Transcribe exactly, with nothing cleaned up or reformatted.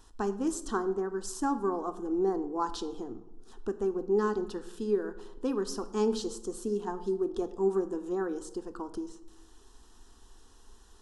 By this time there were several of the men watching him, but they would not interfere. They were so anxious to see how he would get over the various difficulties.